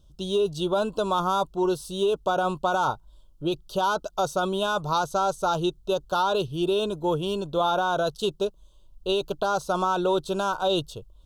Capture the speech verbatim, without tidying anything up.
भारतीय जीवंत महापुरुषीय परम्परा विख्यात असमिया भाषा साहित्यकार हीरेन गोहीन द्वारा रचित एकटा समालोचना अछि।